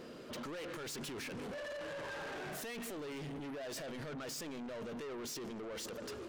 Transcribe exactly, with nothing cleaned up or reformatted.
Great persecution. Thankfully, you guys, having heard my singing, know that they were receiving the worst of it.